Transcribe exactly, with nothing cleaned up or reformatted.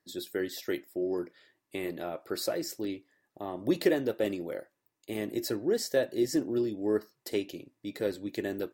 It's just very straightforward and uh, precisely, um, we could end up anywhere. And it's a risk that isn't really worth taking because we could end up